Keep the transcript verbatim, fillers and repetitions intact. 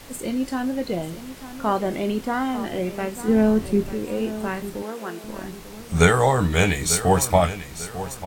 It's any time of the day. Call them anytime at eight five zero, two three eight, five four one four. There are many sports podcasts.